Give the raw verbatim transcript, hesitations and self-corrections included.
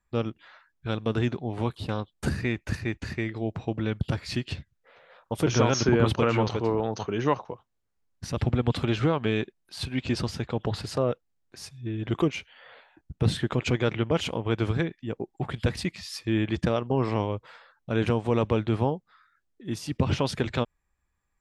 Au Real Madrid, on voit qu'il y a un très très très gros problème tactique. En fait, le Real ne C'est un propose pas de problème jeu, en entre, fait. entre les joueurs, quoi. C'est un problème entre les joueurs, mais celui qui est censé compenser ça, c'est le coach. Parce que quand tu regardes le match, en vrai de vrai, il n'y a au- aucune tactique. C'est littéralement genre, allez, j'envoie la balle devant, et si par chance quelqu'un